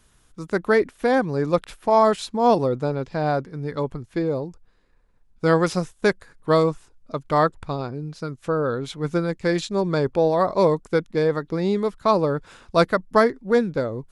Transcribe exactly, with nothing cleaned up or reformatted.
The great family looked far smaller than it had in the open field. There was a thick growth of dark pines and firs, with an occasional maple or oak that gave a gleam of color like a bright window